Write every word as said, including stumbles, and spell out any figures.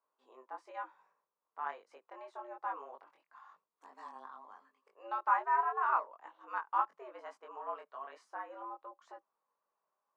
hintaisia. Tai sitten niissä oli jotain muuta vikaa. Tai väärällä alueella. Niin. No tai väärällä alueella. Mä aktiivisesti, mulla oli torissa ilmoitukset.